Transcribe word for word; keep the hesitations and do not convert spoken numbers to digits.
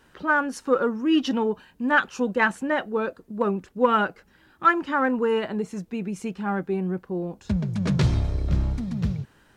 plans for a regional natural gas network won't work. I'm Karen Weir and this is B B C Caribbean Report.